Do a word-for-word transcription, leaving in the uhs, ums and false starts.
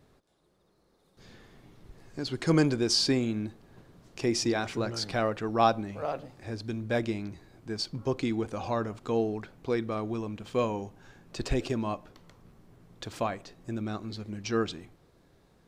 As we come into this scene, Casey Affleck's character Rodney, Rodney has been begging this bookie with a heart of gold, played by Willem Dafoe, to take him up to fight in the mountains of New Jersey.